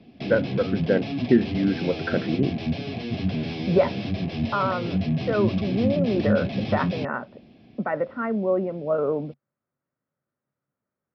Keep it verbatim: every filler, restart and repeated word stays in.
that represent his views and what the country needs. Yes. Um, so the Union leader is backing up. By the time William Loeb